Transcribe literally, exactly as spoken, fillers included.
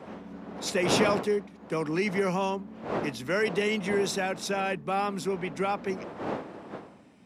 Stay sheltered. Don't leave your home. It's very dangerous outside. Bombs will be dropping